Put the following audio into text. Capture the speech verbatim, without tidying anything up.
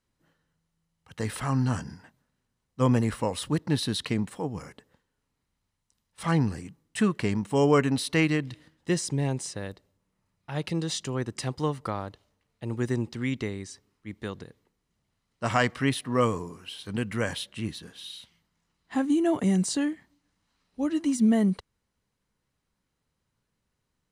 But they found none, though many false witnesses came forward. Finally, two came forward and stated, "This man said, 'I can destroy the temple of God and within three days rebuild it.'" The high priest rose and addressed Jesus. "Have you no answer? What are these men